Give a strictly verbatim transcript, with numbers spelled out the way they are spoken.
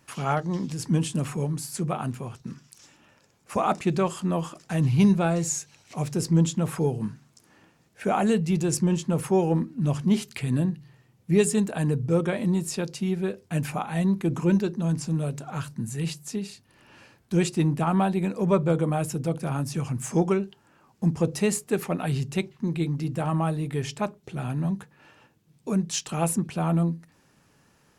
Fragen des Münchner Forums zu beantworten. Vorab jedoch noch ein Hinweis auf das Münchner Forum. Für alle, die das Münchner Forum noch nicht kennen, wir sind eine Bürgerinitiative, ein Verein, gegründet neunzehnhundertachtundsechzig durch den damaligen Oberbürgermeister Doktor Hans-Jochen Vogel, um Proteste von Architekten gegen die damalige Stadtplanung und Straßenplanung